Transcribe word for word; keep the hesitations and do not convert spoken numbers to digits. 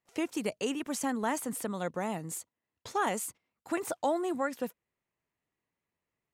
fifty to eighty percent less than similar brands. Plus, Quince only works with